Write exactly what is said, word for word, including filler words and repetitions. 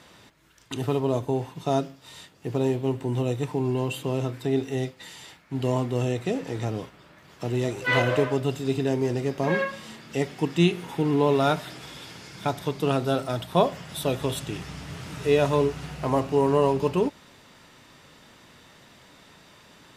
এফালে পৰা আকৌ সাত এফালে এফালে পোন্ধৰ একে ষোল্ল ছয় সাত থাকিল এক দহ দহ একে এঘাৰ আৰু ইয়াক ভাৰতীয় পদ্ধতি দেখিলে আমি এনেকৈ পাম এক কোটি ষোল্ল লাখ সাতসত্তৰ হাজাৰ আঠশ ছয়ষষ্ঠি এয়া হ'ল আমাৰ পুৰণৰ অংকটো।